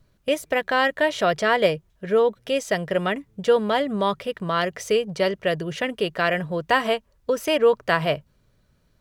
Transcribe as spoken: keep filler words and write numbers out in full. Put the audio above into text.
इस प्रकार का शौचालय रोग के संक्रमण जो मल मौखिक मार्ग से जल प्रदूषण के कारण होता है, उसे रोकता है।